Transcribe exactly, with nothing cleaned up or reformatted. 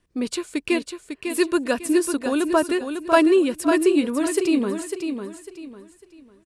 مےٚ چھےٚ فکر ز بہٕ گژھٕ نہٕ سکولہٕ پتہٕ پننہ یژھمٕژ یونیورسٹی منٛز۔